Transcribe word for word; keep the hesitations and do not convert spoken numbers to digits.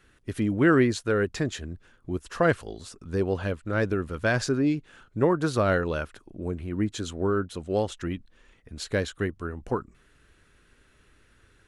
If he wearies their attention with trifles, they will have neither vivacity nor desire left when he reaches words of Wall Street and skyscraper importance.